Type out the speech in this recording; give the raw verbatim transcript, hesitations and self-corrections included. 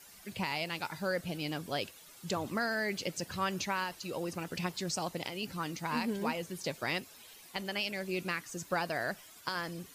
Okay. And I got her opinion of like, don't merge. It's a contract. You always want to protect yourself in any contract. Mm-hmm. Why is this different? And then I interviewed Max's brother. Um,